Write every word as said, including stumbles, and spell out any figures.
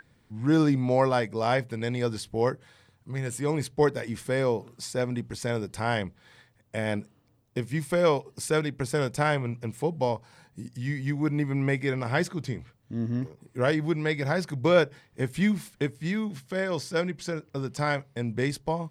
really more like life than any other sport. I mean, it's the only sport that you fail seventy percent of the time. And if you fail seventy percent of the time in, in football, you you wouldn't even make it in a high school team, mm-hmm. right? You wouldn't make it high school. But if you if you fail seventy percent of the time in baseball,